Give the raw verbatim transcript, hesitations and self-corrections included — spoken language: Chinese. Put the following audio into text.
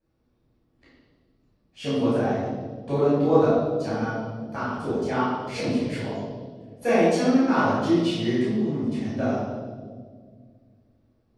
生活在多伦多的加拿大作家盛雪说，在加拿大支持中国女权的